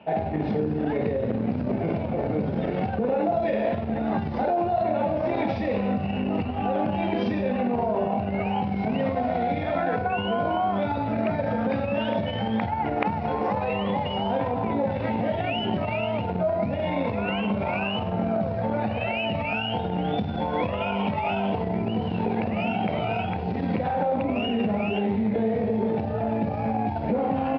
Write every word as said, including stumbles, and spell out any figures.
But I love it. I don't love it. I don't give a shit. I don't give a shit anymore. I mean, when you're here, the guys are fantastic. I don't feel any pain. No pain. You gotta move it on, baby.